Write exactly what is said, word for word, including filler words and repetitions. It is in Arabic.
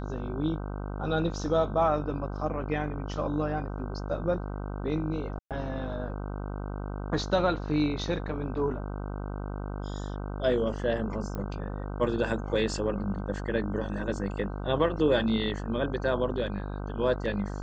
زي وي. انا نفسي بقى بعد ما اتخرج يعني ان شاء الله يعني في المستقبل باني آه، اشتغل في شركة من دول. ايوه فاهم قصدك، يعني برضه ده حاجه كويسه برضه ان تفكيرك بيروح لحاجه زي كده. انا برضه يعني في المجال بتاعي برضه يعني دلوقتي يعني